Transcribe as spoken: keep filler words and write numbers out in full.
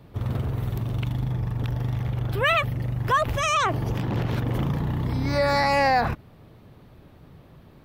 Drift! Go fast! Yeah!